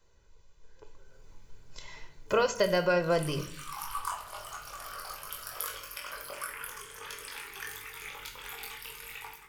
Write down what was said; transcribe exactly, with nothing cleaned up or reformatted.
Просто добавь воды.